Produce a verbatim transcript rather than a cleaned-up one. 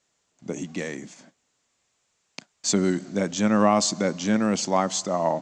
that he gave. So that generosity, that generous lifestyle